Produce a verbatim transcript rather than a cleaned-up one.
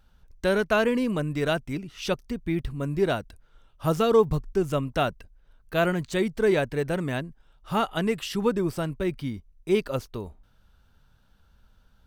तरतारिणी मंदिरातील शक्तिपीठ मंदिरात हजारो भक्त जमतात, कारण चैत्र यात्रेदरम्यान हा अनेक शुभ दिवसांपैकी एक असतो.